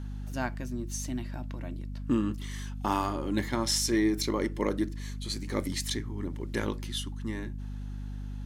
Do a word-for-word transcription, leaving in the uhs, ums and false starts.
zákaznic si nechá poradit. Hmm. A nechá si třeba i poradit, co se týká výstřihu nebo délky sukně?